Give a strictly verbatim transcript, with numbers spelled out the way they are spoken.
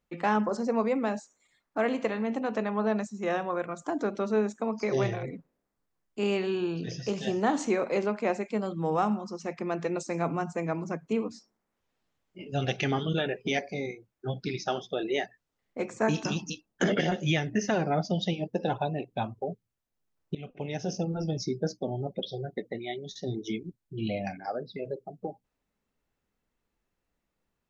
campos, se movían más. Ahora literalmente no tenemos la necesidad de movernos tanto, entonces es como que, bueno, Sí, el, el, es el este, gimnasio es lo que hace que nos movamos, o sea, que manten- nos tenga- mantengamos activos. donde quemamos la energía que no utilizamos todo el día. Exacto. Y, y, y, y antes agarrabas a un señor que trabajaba en el campo y lo ponías a hacer unas vencitas con una persona que tenía años en el gym y le ganaba el señor de campo.